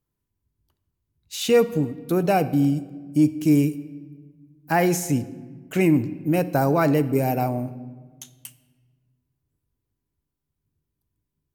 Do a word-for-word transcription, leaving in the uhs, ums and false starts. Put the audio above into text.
Ṣéèpù tó dàbí ike áìsì cream mẹ́ta wà lẹ́gbẹ̀ẹ́ ara wọn.